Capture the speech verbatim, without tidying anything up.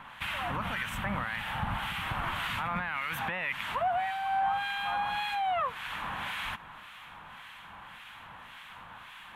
It looked like a stingray. I don't know, it was big.